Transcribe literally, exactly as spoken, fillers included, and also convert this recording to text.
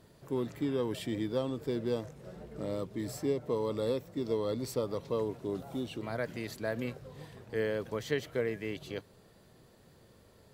کول کېږي او شهیدانو ته بیا پیسې په ولایت کې د والي صاحب لخوا ورکول کېږي. امارت اسلامي کوشش کړی دی چې